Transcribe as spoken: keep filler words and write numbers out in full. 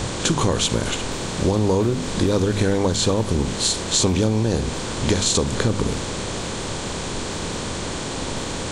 Two cars smashed, one loaded, the other carrying myself and some young men, guests of the company.